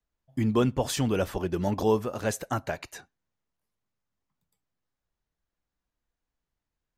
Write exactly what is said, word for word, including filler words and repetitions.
Une bonne portion de la forêt de mangrove reste intacte.